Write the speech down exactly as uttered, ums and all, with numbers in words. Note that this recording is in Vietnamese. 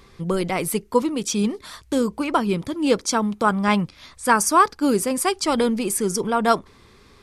bởi đại dịch covid mười chín từ Quỹ Bảo hiểm Thất nghiệp trong toàn ngành, rà soát gửi danh sách cho đơn vị sử dụng lao động